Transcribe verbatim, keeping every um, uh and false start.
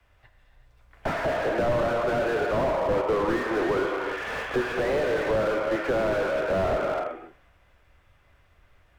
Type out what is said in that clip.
And no, that's not it at all. But the reason it was disbanded was because uh,